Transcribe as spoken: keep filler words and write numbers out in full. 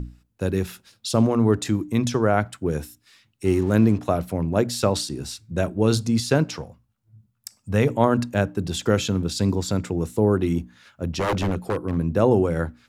that if someone were to interact with a lending platform like Celsius that was decentral, they aren't at the discretion of a single central authority, a judge in a courtroom in Delaware,